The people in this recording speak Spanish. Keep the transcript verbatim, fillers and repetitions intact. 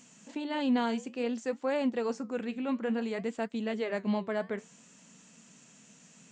fila y nada, dice que él se fue, entregó su currículum, pero en realidad esa fila ya era como para personas